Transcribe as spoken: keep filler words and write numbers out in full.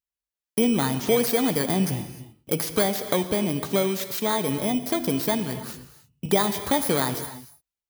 Inline four-cylinder engine. Express open and close sliding and tilting sunroof. Gas pressurizer.